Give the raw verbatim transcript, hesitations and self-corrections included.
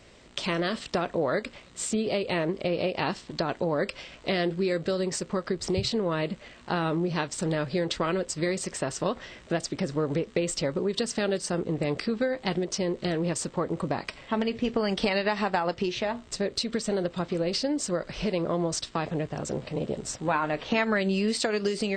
canaf dot org, C A N A A F dot org, and we are building support groups nationwide. Um, we have some now here in Toronto. It's very successful. That's because we're ba based here, but we've just founded some in Vancouver, Edmonton, and we have support in Quebec. How many people in Canada have alopecia? It's about two percent of the population, so we're hitting almost five hundred thousand Canadians. Wow. Now, Cameron, you started losing your